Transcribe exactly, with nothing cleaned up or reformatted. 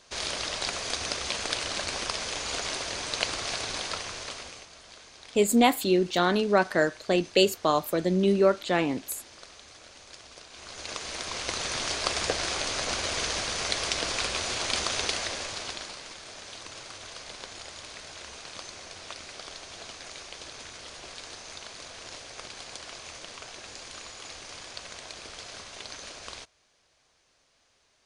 His nephew, Johnny Rucker, played baseball for the New York Giants.